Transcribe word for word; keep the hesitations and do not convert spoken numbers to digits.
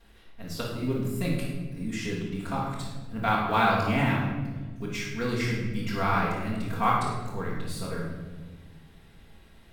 and stuff that you wouldn't think that you should decoct. And about wild yam, which really should be dried and decocted according to Southern